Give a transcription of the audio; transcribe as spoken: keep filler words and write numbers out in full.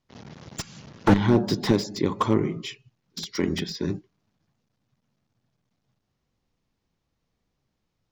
"I had to test your courage," the stranger said.